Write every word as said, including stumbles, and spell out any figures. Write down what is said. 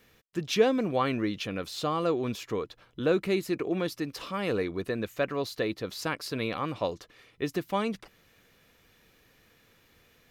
The German wine region of Saale-Unstrut, located almost entirely within the federal state of Saxony-Anhalt, is defined